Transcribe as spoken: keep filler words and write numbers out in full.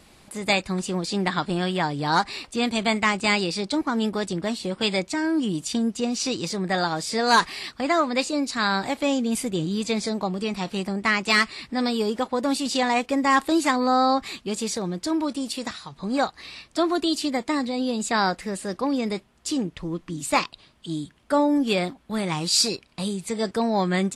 自在同行，我是你的好朋友瑶瑶。今天陪伴大家也是中华民国警官学会的张雨清监事，也是我们的老师了。回到我们的现场 F M 一零四点一 正声广播电台，陪同大家。那么有一个活动讯息要来跟大家分享喽，尤其是我们中部地区的好朋友，中部地区的大专院校特色公园的竞图比赛，以公园未来式，哎，这个跟我们